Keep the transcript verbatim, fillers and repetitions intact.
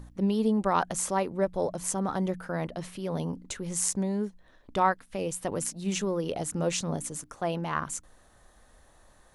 The meeting brought a slight ripple of some undercurrent of feeling to his smooth, dark face that was usually as motionless as a clay mask.